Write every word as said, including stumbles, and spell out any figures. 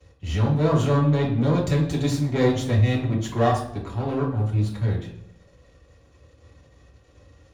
Jean Valjean made no attempt to disengage the hand which grasped the collar of his coat.